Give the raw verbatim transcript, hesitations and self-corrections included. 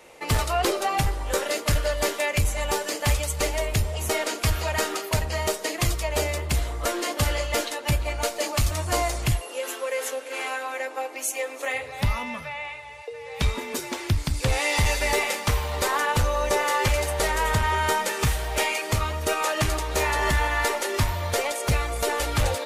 Siempre ama. Llueve, ahora estás en otro lugar, descansando.